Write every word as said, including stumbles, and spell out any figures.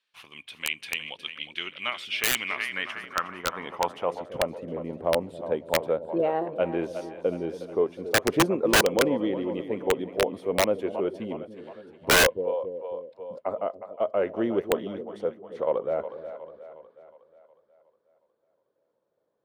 for them to maintain what they've been doing, and that's a shame, and that's the nature of the Premier League. I think it cost Chelsea twenty million pounds to take Potter yeah. and his and his coaching staff, which isn't a lot of money really when you think about the importance of a manager to a team. But I, I, I agree with what you said, Charlotte, there.